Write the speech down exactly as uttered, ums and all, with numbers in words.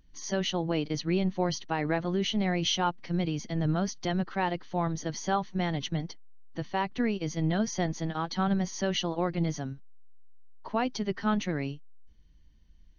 social weight is reinforced by revolutionary shop committees and the most democratic forms of self-management. The factory is in no sense an autonomous social organism. Quite to the contrary.